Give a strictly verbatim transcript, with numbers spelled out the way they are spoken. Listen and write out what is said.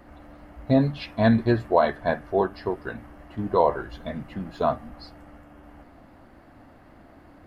Hinch and his wife had four children, two daughters and two sons.